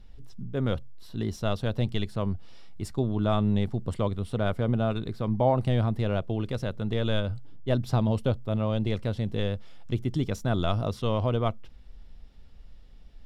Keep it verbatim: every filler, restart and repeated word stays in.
bemött, Lisa. Så jag tänker liksom i skolan, i fotbollslaget och sådär. För jag menar, liksom, barn kan ju hantera det här på olika sätt. En del är hjälpsamma och stöttande och en del kanske inte är riktigt lika snälla. Alltså har det varit